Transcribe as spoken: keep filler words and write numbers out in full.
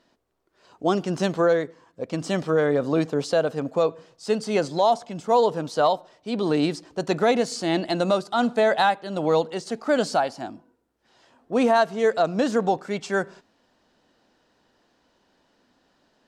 One contemporary, a contemporary of Luther said of him, quote, "Since he has lost control of himself, he believes that the greatest sin and the most unfair act in the world is to criticize him. We have here a miserable creature